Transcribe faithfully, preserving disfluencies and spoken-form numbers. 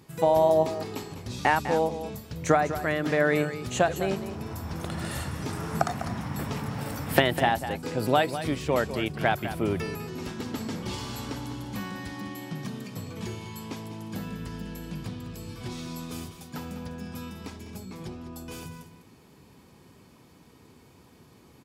fall, apple, dried cranberry chutney. Fantastic, because life's too short to eat crappy food.